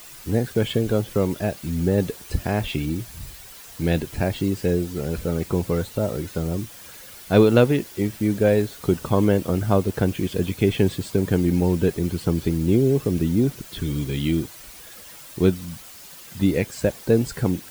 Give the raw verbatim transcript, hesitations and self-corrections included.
Next question comes from at Medtashi. Medtashi says, Assalamualaikum for a start. Waalaikumsalam. I would love it if you guys could comment on how the country's education system can be molded into something new from the youth to the youth. With the acceptance com